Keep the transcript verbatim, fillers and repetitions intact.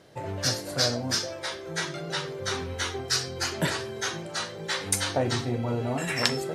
Tidy table, no? What is that?